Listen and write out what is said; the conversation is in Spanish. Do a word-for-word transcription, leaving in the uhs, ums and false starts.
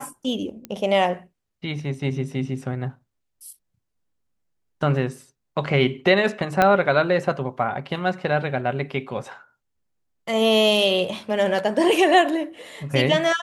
fastidio en general. Sí, sí, sí, sí, sí, sí, suena. Entonces, ok, ¿tienes pensado regalarle eso a tu papá? ¿A quién más quieras regalarle qué cosa? Eh, bueno, no tanto regalarle. Sí Ok. planeo